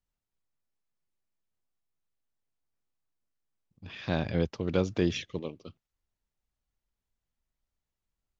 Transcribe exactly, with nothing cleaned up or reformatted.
Ha, evet o biraz değişik olurdu.